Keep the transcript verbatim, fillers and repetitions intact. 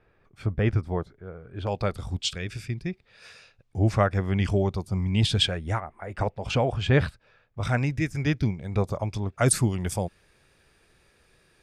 verbeterd wordt, uh, is altijd een goed streven, vind ik. Hoe vaak hebben we niet gehoord dat een minister zei, ja, maar ik had nog zo gezegd, we gaan niet dit en dit doen. En dat de ambtelijke uitvoering ervan